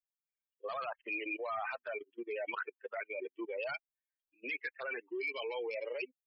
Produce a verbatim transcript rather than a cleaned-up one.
labadaas nin waa hadda la duugaya maqrib ka bacdi la duugaya ninka kalena gooli baa loo weeraray